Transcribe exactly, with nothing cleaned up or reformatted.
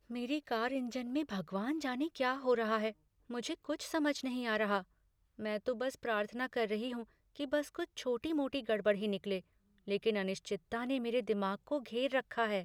मेरी car engine में भगवान जाने क्या हो रहा है, मुझे कुछ समझ नहीं आ रहा। मैं तो बस प्रार्थना कर रही हूँ कि बस कुछ छोटी मोटी गड़बड़ ही निकले, लेकिन अनिश्चितता ने मेरे दिमाग को घेर रखा है।